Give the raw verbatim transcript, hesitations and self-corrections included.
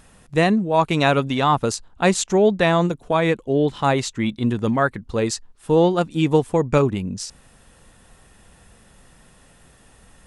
Then, walking out of the office, I strolled down the quiet old high street into the marketplace, full of evil forebodings.